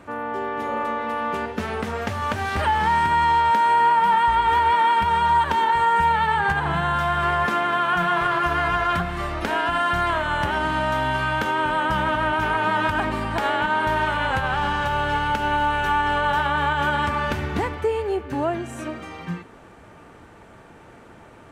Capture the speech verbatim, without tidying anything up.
Да ты не бойся.